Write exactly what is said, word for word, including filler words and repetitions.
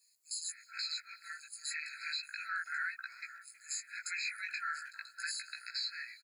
When she returned, I said the same.